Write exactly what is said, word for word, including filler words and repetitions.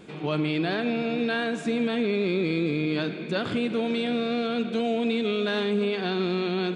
ومن الناس من يتخذ من دون الله أندادا